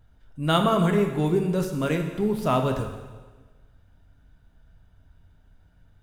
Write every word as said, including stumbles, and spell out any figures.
नामा म्हणे गोविंद स्मरे तू सावध।